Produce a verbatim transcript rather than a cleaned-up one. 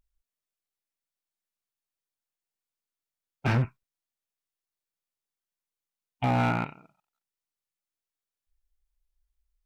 Ajá. Ah,